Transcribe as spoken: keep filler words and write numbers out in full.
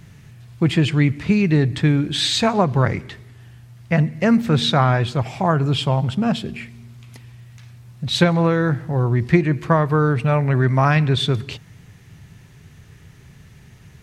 which is repeated to celebrate and emphasize the heart of the song's message. And similar or repeated proverbs not only remind us of